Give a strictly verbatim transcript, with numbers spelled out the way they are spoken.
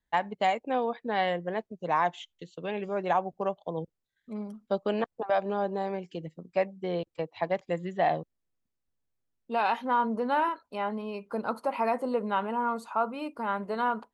الألعاب بتاعتنا، واحنا البنات ما تلعبش، الصبيان اللي بيقعدوا يلعبوا كورة وخلاص. مم. فكنا احنا بقى بنقعد نعمل كده، فبجد كانت حاجات لذيذة قوي. لا احنا عندنا يعني كان اكتر حاجات اللي بنعملها انا واصحابي، كان عندنا